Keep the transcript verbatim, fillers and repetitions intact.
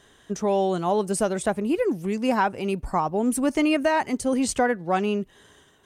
control and all of this other stuff. And he didn't really have any problems with any of that until he started running